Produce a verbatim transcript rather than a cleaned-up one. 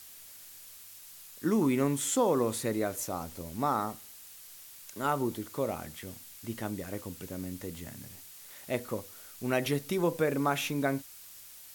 lui non solo si è rialzato, ma ha avuto il coraggio di cambiare completamente genere. Ecco, un aggettivo per Machine Gun